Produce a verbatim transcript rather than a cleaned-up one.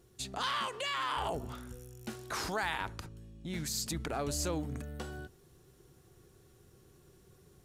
Oh no! Crap! You stupid, I was so